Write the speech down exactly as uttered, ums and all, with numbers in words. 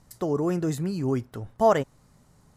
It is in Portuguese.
estourou em dois mil e oito. Porém,